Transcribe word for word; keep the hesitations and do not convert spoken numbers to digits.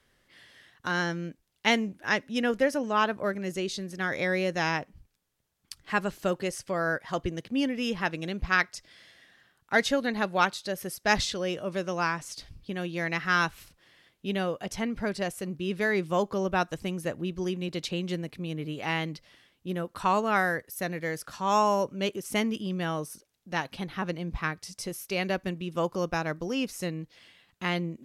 Um, and I, you know, there's a lot of organizations in our area that have a focus for helping the community, having an impact. Our children have watched us, especially over the last, you know, year and a half, you know, attend protests and be very vocal about the things that we believe need to change in the community, and, you know, call our senators, call, make, send emails that can have an impact to stand up and be vocal about our beliefs and, and